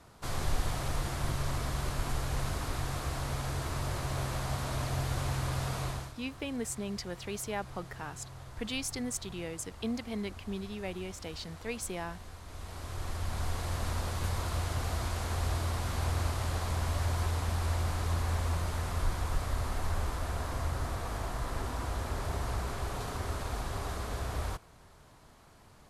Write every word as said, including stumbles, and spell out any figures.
You've been listening to a three C R podcast produced in the studios of independent community radio station three C R.